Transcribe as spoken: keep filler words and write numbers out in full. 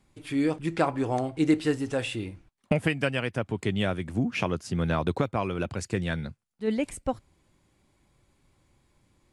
du carburant et des pièces détachées. On fait une dernière étape au Kenya avec vous, Charlotte Simonard. De quoi parle la presse kenyane ? De l'export.